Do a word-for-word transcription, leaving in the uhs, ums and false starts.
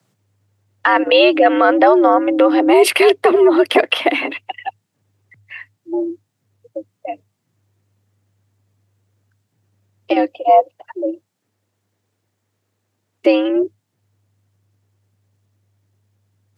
Amiga, manda o nome do remédio que ele tomou que eu quero. Eu quero também. Sim.